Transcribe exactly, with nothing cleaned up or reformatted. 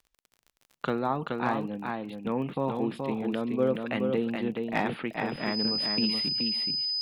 Calout Island is known for hosting a number of endangered African animal species.